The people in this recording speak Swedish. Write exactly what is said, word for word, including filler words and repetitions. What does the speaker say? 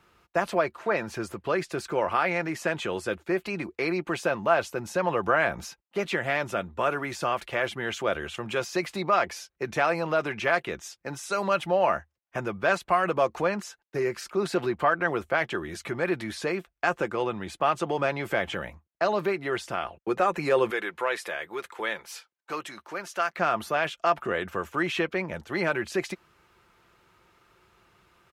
That's why Quince is the place to score high-end essentials at fifty to eighty percent less than similar brands. Get your hands on buttery soft cashmere sweaters from just sixty bucks, Italian leather jackets, and so much more. And the best part about Quince, they exclusively partner with factories committed to safe, ethical, and responsible manufacturing. Elevate your style without the elevated price tag with Quince. Go to quince.com slash upgrade for free shipping and three sixty